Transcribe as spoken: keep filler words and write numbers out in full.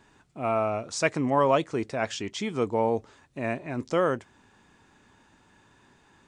Uh, second, more likely to actually achieve the goal. And, and third,